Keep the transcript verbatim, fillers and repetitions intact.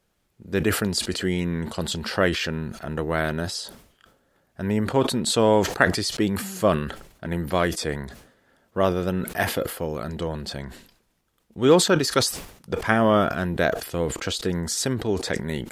the difference between concentration and awareness, and the importance of practice being fun and inviting, rather than effortful and daunting. We also discussed the power and depth of trusting simple techniques